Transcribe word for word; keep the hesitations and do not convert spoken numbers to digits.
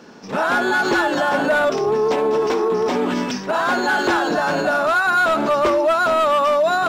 La la la la la, ooh. La la la la la, oh, oh, oh, oh.